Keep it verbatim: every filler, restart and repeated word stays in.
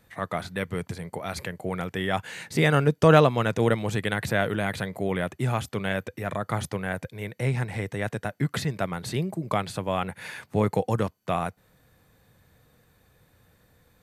rakas debyyttisin, kun äsken kuunneltiin. Ja siihen on nyt todella monet Uuden musiikin X ja Yle X:n kuulijat ihastuneet ja rakastuneet, niin eihän heitä jätetä yksin tämän sinkun kanssa, vaan voiko odottaa